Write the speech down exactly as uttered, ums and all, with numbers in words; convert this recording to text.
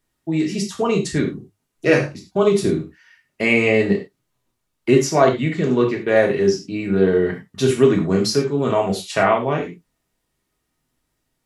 well, he's twenty-two. Yeah, he's twenty-two. And it's like you can look at that as either just really whimsical and almost childlike,